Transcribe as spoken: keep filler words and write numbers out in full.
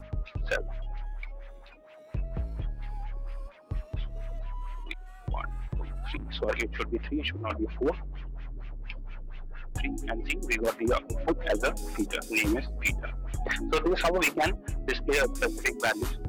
cell. One, two, three. So it should be three, it should not be four. Three and see, we got the output as a feature. Name is theta. So this is how we can display a specific values